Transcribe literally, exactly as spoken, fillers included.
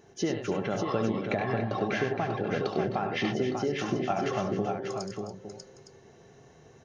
见着着和你感染头虱患者的头发直接接触而传播。